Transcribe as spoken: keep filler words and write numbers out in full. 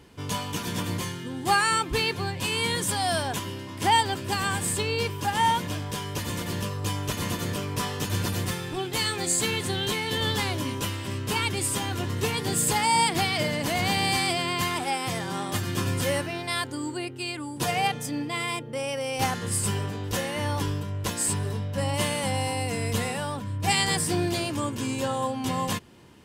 Wild people is a color car seat folk. Pull down the sheets a little and get yourself a prison cell. Tearing out the wicked web tonight, baby, at the Silver Bell, Silver Bell. Yeah, that's the name of the old motel.